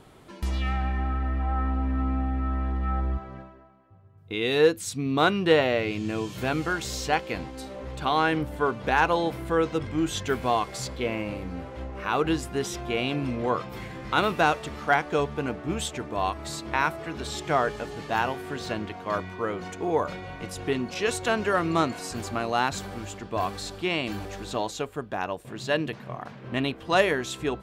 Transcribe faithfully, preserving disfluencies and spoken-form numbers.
It's Monday, November second. Time for Battle for the Booster Box game. How does this game work? I'm about to crack open a booster box after the start of the Battle for Zendikar Pro Tour. It's been just under a month since my last booster box game, which was also for Battle for Zendikar. Many players feel